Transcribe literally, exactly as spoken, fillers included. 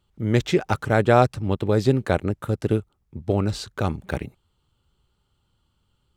مےٚ چھ اخراجات متوازن کرنہٕ خٲطرٕ بونس کم کرٕنۍ۔